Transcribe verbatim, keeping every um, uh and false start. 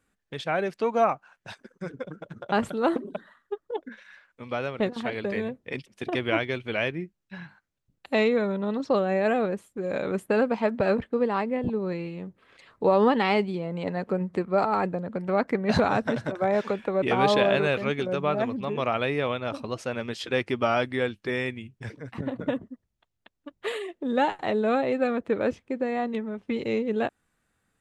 مش عارف توجع. اصلا. من بعدها ما ركبتش عجل لحد تاني. ما. انت بتركبي عجل في العادي؟ ايوه، من وانا صغيره، بس بس انا بحب اوي ركوب العجل و... وعموما عادي يعني. انا كنت بقعد انا كنت بقى كميه وقعات مش طبيعيه، كنت يا باشا بتعور انا وكنت الراجل ده بعد ما بتبهدل. اتنمر عليا وانا خلاص انا مش راكب عجل تاني. لا، اللي هو ايه ده؟ ما تبقاش كده يعني، ما في ايه، لا.